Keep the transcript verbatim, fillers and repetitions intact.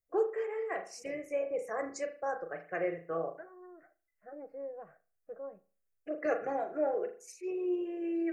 ここから修正で さんじゅっパーセント とか引かれると、ああ、さんじゅうはすごい。とか、もう、もううち